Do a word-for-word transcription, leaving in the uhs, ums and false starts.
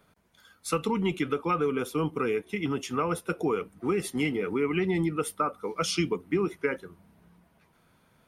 Сотрудники докладывали о своем проекте, и начиналось такое: выяснение, выявление недостатков, ошибок, белых пятен.